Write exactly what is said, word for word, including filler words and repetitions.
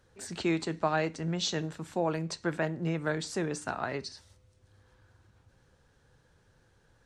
executed by Domitian for failing to prevent Nero's suicide.